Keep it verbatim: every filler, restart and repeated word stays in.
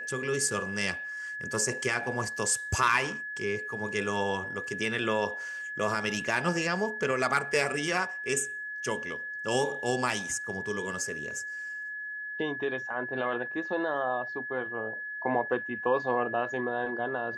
choclo y se hornea. Entonces queda como estos pie, que es como que los, los que tienen los, los americanos, digamos, pero la parte de arriba es choclo o, o maíz, como tú lo conocerías. Qué interesante, la verdad que suena súper eh, como apetitoso, ¿verdad? Si me dan ganas.